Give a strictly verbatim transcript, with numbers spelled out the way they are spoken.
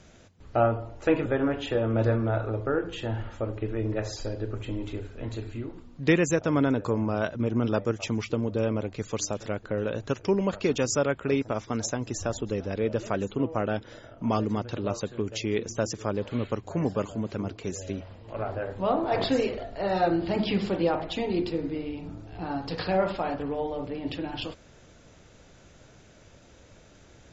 Uh, thank you very much, uh, Madam Laberge, uh, for giving us uh, the opportunity of interview. ډیره زیاته مننه کوم میرمن لابر چې موږ ته مو د مرکې فرصت راکړ. تر ټولو مخکې اجازه راکړئ په افغانستان کې ستاسو د ادارې د فعالیتونو په اړه معلومات ترلاسه کړو چې ستاسو فعالیتونه پر کومو برخو متمرکز دي. Well, actually, um, thank you for the opportunity to be uh, to clarify the role of the international